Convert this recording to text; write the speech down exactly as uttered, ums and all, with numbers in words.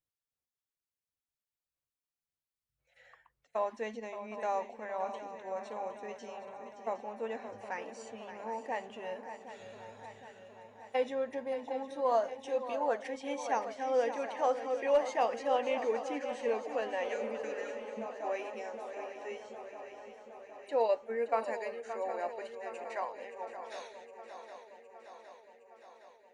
我最近的遇到困扰挺多，就我最近找工作就很烦心，因为我感觉，哎，就是这边工作就比我之前想象的，就跳槽比我想象的那种技术性的困难要遇到的多一点，所以最近，就我不是刚才跟你说我要不停的去找那种。